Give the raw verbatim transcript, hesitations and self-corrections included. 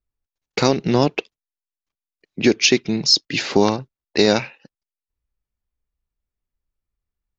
Count not your chickens before they are